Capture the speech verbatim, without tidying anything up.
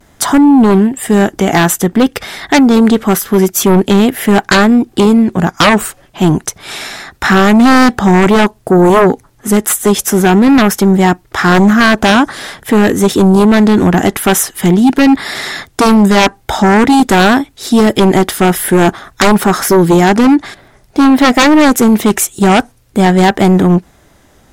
첫눈 für der erste Blick, an dem die Postposition e für an, in oder auf hängt. 반해버렸고요 setzt sich zusammen aus dem Verb 반하다 für sich in jemanden oder etwas verlieben, dem Verb 버리다 hier in etwa für einfach so werden, dem Vergangenheitsinfix j, der Verbendung